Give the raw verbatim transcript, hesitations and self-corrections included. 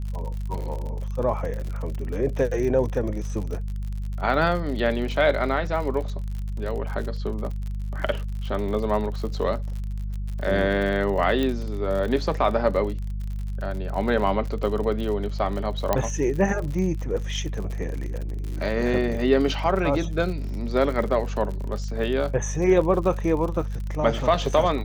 آه، آه، بصراحة يعني الحمد لله. أنت إيه ناوي تعمل إيه الصيف ده؟ انا يعني مش عارف، انا عايز اعمل رخصه. دي اول حاجه الصيف ده حلو عشان لازم اعمل رخصه سواقه. إمم. أه وعايز آه، نفسي اطلع دهب قوي، يعني عمري ما عملت التجربه دي ونفسي اعملها بصراحه. بس دهب دي تبقى في الشتا متهيألي يعني. دهب أه هي مش حر ينفعش، جدا زي الغردقه وشرم، بس هي بس هي برضك هي برضك تطلع ما شهر تنفعش تسعة طبعا.